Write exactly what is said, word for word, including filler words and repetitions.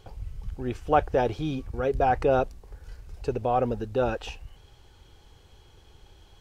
reflect that heat right back up to the bottom of the Dutch.